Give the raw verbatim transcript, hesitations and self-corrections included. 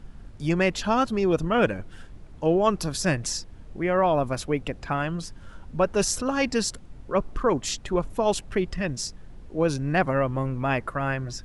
You may charge me with murder, or want of sense. We are all of us weak at times, but the slightest approach to a false pretense was never among my crimes.